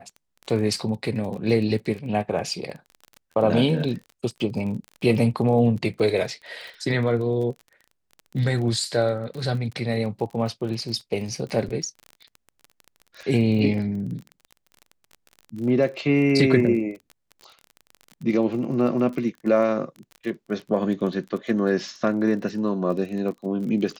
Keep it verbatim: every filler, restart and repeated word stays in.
Entonces, como que no, le, le pierden la gracia. Para Ya, mí, ya. l- pues pierden, pierden como un tipo de gracia. Sin embargo, me gusta, o sea, me inclinaría un poco más por el suspenso, tal vez. Mi- Em, Mira sí, cuéntame. que, digamos, un- una, una película que, pues, bajo mi concepto, que no es sangrienta, sino más de género como in-